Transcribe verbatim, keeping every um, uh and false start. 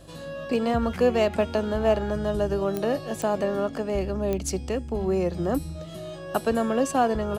പിന്നെ നമുക്ക് പെട്ടെന്ന് വരണം എന്നുള്ളത് കൊണ്ട് സാധനങ്ങളൊക്കെ വേഗം മേടിച്ചിട്ട് പോവുകയായിരുന്നു. അപ്പോൾ നമ്മൾ സാധനങ്ങൾ